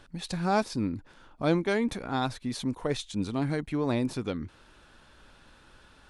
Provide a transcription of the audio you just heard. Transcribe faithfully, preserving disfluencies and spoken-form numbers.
Mister Harton, I am going to ask you some questions and I hope you will answer them.